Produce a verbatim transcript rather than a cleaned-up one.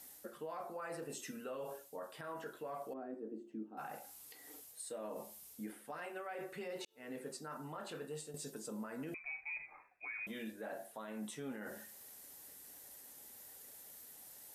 Or clockwise if it's too low, or counterclockwise if it's too high. So you find the right pitch, and if it's not much of a distance, if it's a minute, use that fine tuner.